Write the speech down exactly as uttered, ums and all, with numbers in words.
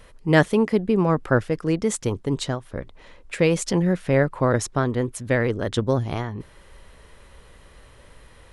Nothing could be more perfectly distinct than Chelford, traced in her fair correspondent's very legible hand.